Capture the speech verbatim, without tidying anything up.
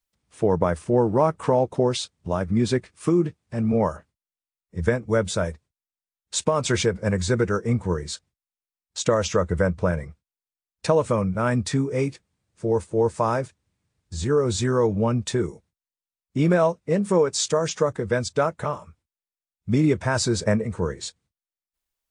four by four rock crawl course, live music, food, and more. Event website. Sponsorship and exhibitor inquiries. Starstruck Event Planning. Telephone nine two eight, four four five, zero zero one two. Email info at starstruck events dot com. Media passes and inquiries.